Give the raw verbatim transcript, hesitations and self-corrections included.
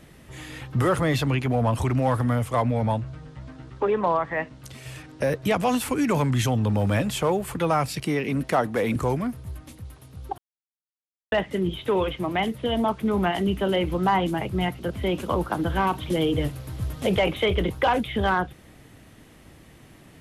Burgemeester Marieke Moorman, goedemorgen mevrouw Moorman. Goedemorgen. Uh, ja, was het voor u nog een bijzonder moment, zo voor de laatste keer in Kuik bijeenkomen? Best een historisch moment uh, mag ik noemen. En niet alleen voor mij, maar ik merk dat zeker ook aan de raadsleden. Ik denk zeker de Kuikse raad